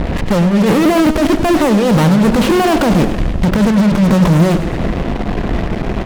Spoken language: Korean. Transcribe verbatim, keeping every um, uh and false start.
네, 이제 일 번부터 십 번 사이에 만 원부터 십만 원까지 백화점 상품권 거래